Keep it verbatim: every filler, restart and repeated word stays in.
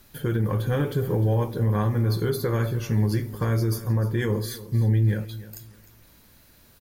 für den Alternative Award im Rahmen des österreichischen Musikpreises Amadeus nominiert.